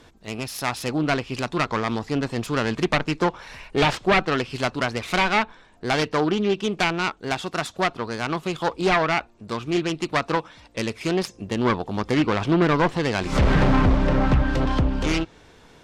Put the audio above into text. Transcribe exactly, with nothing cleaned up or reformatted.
en esa segunda legislatura con la moción de censura del tripartito, las cuatro legislaturas de Fraga, la de Touriño y Quintana, las otras cuatro que ganó Feijóo y ahora, dos mil veinticuatro, elecciones de nuevo, como te digo, las número doce de Galicia.